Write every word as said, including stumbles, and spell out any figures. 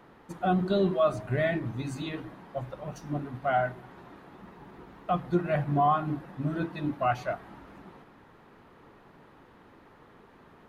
His uncle was Grand Vizier of the Ottoman Empire Abdurrahman Nurettin Pasha.